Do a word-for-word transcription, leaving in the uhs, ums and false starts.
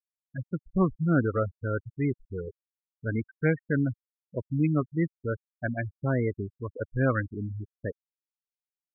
I suppose neither of her to features. An expression of mingled distress and anxiety was apparent in his face.